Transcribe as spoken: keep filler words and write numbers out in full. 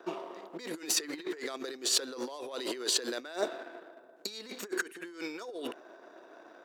Bir gün sevgili Peygamberimiz sallallahu aleyhi ve selleme iyilik ve kötülüğün ne olduğunu